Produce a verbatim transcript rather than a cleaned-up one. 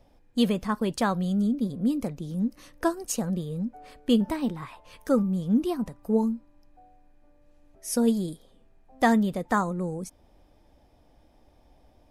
因为它会照明你里面的灵，刚强灵，并带来更明亮的光。所以，当你的道路